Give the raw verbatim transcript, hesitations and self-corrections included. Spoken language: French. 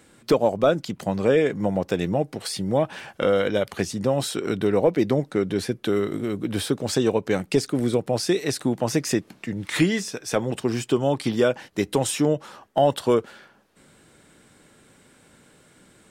Viktor Orban qui prendrait momentanément pour six mois euh, la présidence de l'Europe et donc de, cette, de ce Conseil européen. Qu'est-ce que vous en pensez ? Est-ce que vous pensez que c'est une crise ? Ça montre justement qu'il y a des tensions entre